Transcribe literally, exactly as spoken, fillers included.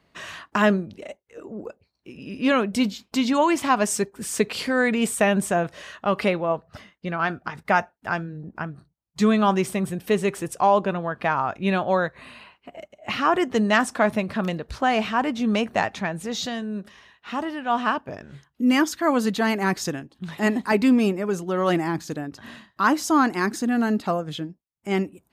Um, you know, did did you always have a security sense of, okay, well, you know, I'm I've got I'm I'm doing all these things in physics, it's all going to work out, you know, or how did the NASCAR thing come into play? How did you make that transition? How did it all happen? NASCAR was a giant accident. And I do mean it was literally an accident. I saw an accident on television, and